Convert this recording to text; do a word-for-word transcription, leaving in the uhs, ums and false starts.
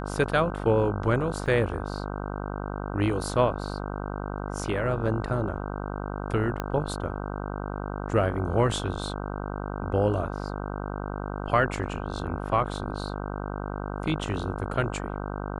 Set out for Buenos Aires. Rio Sauce, Sierra Ventana, Third Posta. Driving horses, bolas, partridges and foxes, features of the country,